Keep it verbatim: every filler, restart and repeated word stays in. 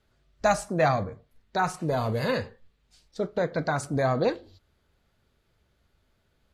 Task দেওয়া হবে, task দেওয়া হবে। হ্যাঁ, ছোট্ট একটা টাস্ক দেওয়া হবে।